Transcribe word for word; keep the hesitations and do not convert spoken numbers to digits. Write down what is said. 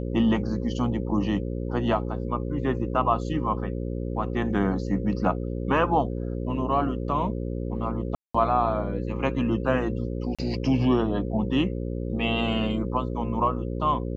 de l'exécution du projet. En fait, il y a quasiment plusieurs étapes à suivre en fait pour atteindre ces buts-là. Mais bon, on aura le temps, on a le temps. Voilà, c'est vrai que le temps est toujours, toujours compté, mais je pense qu'on aura le temps